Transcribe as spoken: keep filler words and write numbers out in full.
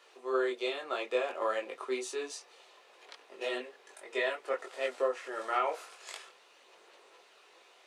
over again like that, or in the creases. And then again, put the paintbrush in your mouth.